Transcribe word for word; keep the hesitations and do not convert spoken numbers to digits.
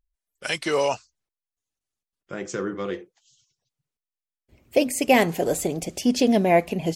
Thank you all. Thanks, everybody. Thanks again for listening to Teaching American History